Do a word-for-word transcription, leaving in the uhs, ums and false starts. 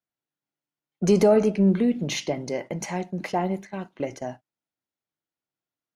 Die doldigen Blütenstände enthalten kleine Tragblätter.